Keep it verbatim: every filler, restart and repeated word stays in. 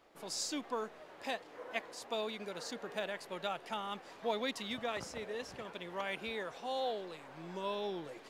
Super Pet Expo. You can go to super pet expo dot com. Boy, wait till you guys see this company right here. Holy moly.